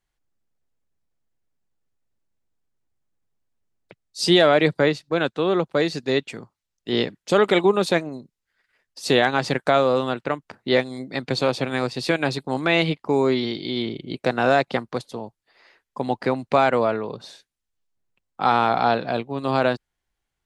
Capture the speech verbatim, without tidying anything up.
Sí, a varios países, bueno, a todos los países de hecho, eh, solo que algunos se han, se han acercado a Donald Trump y han empezado a hacer negociaciones, así como México y, y, y Canadá, que han puesto como que un paro a los, a, a- a algunos aranceles.